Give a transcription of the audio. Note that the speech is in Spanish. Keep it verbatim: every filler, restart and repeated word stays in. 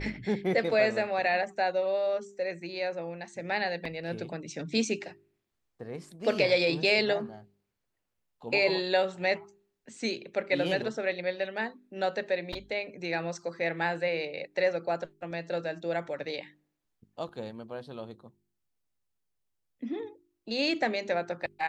Te puedes Perdón. demorar hasta dos, tres días o una semana, dependiendo de tu ¿Qué? condición física, ¿Tres porque allá días? hay ¿Una hielo, semana? ¿Cómo, el- cómo? los met sí, porque los metros Hielo. sobre el nivel del mar no te permiten, digamos, coger más de tres o cuatro metros de altura por día. Ok, me parece lógico. Ujú. Y también te va a tocar